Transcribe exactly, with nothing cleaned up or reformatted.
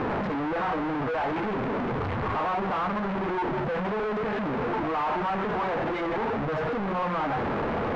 ചെയ്യാമെന്നുണ്ട് idea. അപ്പൊ അത് കാണുന്ന ഒരു സെൻട്രലൈസേഷൻ നിങ്ങൾ ആദ്യമായിട്ട് പോയി അറ്റൻഡ് ചെയ്യുമ്പോൾ ജസ്റ്റ് നിങ്ങളൊന്നാണ്